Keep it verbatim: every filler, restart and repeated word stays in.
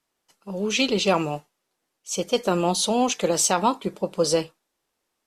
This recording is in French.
Rougit légèrement. C'était un mensonge que la servante lui proposait.